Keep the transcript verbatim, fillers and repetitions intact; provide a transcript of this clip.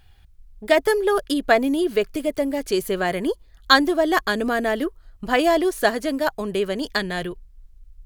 గతంలో ఈ పనిని వ్యక్తిగతంగా చేసేవారని, అందువల్ల అనుమానాలు, భయాలు సహజంగా ఉండేవని అన్నారు.